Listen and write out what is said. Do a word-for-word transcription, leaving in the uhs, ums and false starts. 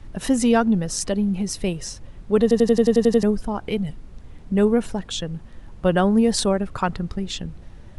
A physiognomist studying his face would have no thought in it, no reflection, but only a sort of contemplation.